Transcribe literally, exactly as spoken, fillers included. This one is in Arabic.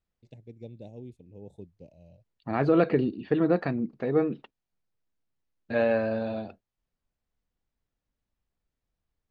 عملت حاجات جامده قوي، فاللي هو خد بقى. انا عايز اقول لك الفيلم ده كان تقريبا آه